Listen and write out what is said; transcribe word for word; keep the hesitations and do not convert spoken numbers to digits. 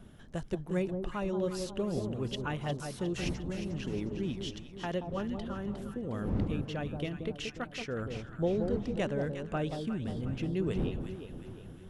that the great pile of stone which I had so strangely reached had at one time formed a gigantic structure molded together by human ingenuity.